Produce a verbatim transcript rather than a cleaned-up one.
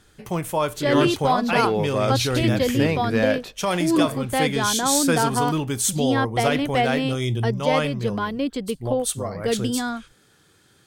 zero point five to zero point eight million during that thing. Chinese government figures says it was a little bit smaller. It was eight point eight million to nine million. Lots more, actually.